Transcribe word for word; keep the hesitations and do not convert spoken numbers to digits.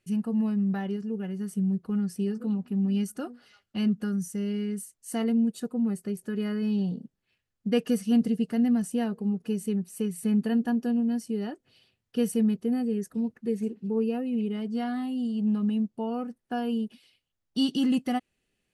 dicen como en varios lugares así muy conocidos, como que muy esto. Entonces sale mucho como esta historia de, de que se gentrifican demasiado, como que se, se centran tanto en una ciudad que se meten allí, es como decir, voy a vivir allá y no me importa y, y, y literal.